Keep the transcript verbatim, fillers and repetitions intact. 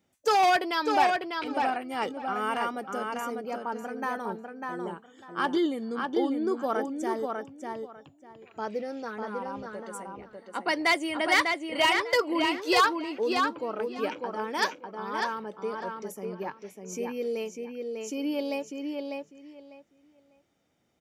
തോട് നമ്പർ എന്ന് പറഞ്ഞാൽ ആറാമത്തെ സംഖ്യ പന്ത്രണ്ടാണോ പന്ത്രണ്ടാണോ അതിൽ നിന്നും ഒന്ന് കുറച്ചാൽ കുറച്ചാൽ പതിനൊന്നാണ് ആറാമത്തെ സംഖ്യ. അപ്പൊ എന്താ ചെയ്യേണ്ടത്? രണ്ട് ഗുണിക്കുക കുറയ്ക്കുക. അതാണ് ആറാമത്തെ ഒറ്റ സംഖ്യ. ശരിയല്ലേ? ശരിയല്ലേ? ശരിയല്ലേ? ശരിയല്ലേ?